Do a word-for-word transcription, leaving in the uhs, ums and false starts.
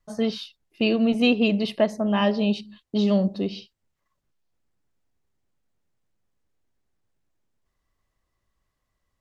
nossos filmes e rir dos personagens juntos.